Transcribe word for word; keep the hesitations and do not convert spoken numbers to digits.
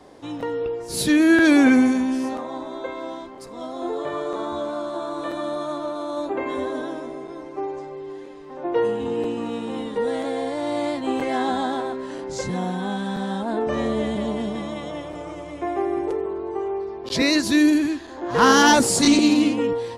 sur Jésus assis